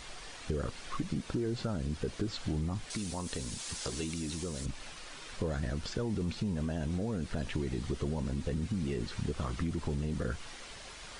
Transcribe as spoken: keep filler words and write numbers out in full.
There are pretty clear signs that this will not be wanting, if the lady is willing, for I have seldom seen a man more infatuated with a woman than he is with our beautiful neighbour.